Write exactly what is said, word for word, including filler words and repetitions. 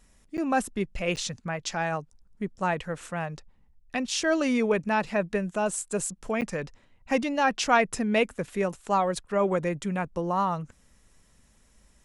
"You must be patient, my child," replied her friend, "and surely you would not have been thus disappointed had you not tried to make the field flowers grow where they do not belong."